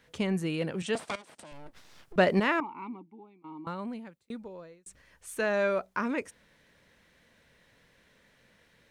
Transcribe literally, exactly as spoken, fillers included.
Kenzie, and it was just us two. But now I'm a boy mom. I only have two boys, so I'm excited.